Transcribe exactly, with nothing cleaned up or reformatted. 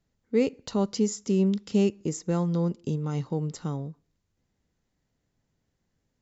Red Tortoise Steamed Cake is well known in my hometown